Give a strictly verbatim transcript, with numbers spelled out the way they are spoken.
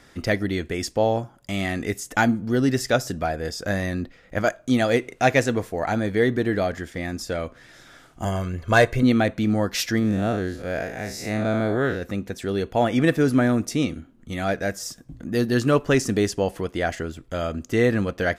integrity of baseball, and it's I'm really disgusted by this. And if I, you know, it, like I said before, I'm a very bitter Dodger fan, so um, my opinion might be more extreme than others. I, I think that's really appalling, even if it was my own team. You know, that's there, there's no place in baseball for what the Astros um, did and what they're